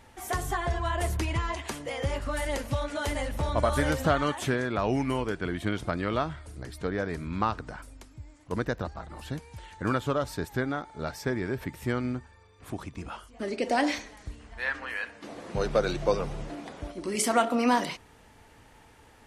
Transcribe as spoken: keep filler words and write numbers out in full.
A partir de esta noche, la uno de Televisión Española, la historia de Magda. Promete atraparnos, ¿eh? En unas horas se estrena la serie de ficción Fugitiva. Madrid, ¿qué tal? Bien, muy bien. Voy para el hipódromo. ¿Y pudiste hablar con mi madre?